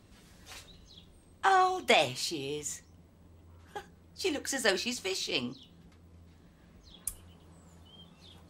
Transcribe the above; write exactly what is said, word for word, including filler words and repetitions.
Oh, there she is. She looks as though she's fishing.